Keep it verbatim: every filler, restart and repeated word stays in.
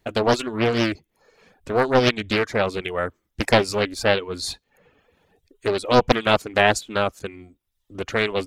and there wasn't really, there weren't really any deer trails anywhere because, like you said, it was, it was open enough and vast enough, and the terrain was